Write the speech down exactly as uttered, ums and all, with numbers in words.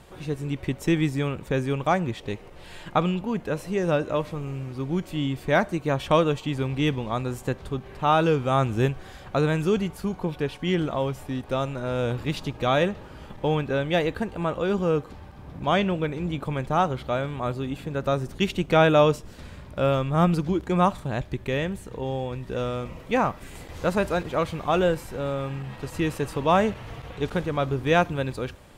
habe ich jetzt in die P C-Version reingesteckt. Aber gut, das hier ist halt auch schon so gut wie fertig. Ja, schaut euch diese Umgebung an, das ist der totale Wahnsinn. Also wenn so die Zukunft der Spiele aussieht, dann äh, richtig geil. Und ähm, ja, ihr könnt ja mal eure Meinungen in die Kommentare schreiben. Also ich finde, das sieht richtig geil aus. Ähm, haben sie gut gemacht von Epic Games. Und ähm, ja, das war jetzt eigentlich auch schon alles. Ähm, das hier ist jetzt vorbei. Ihr könnt ja mal bewerten, wenn es euch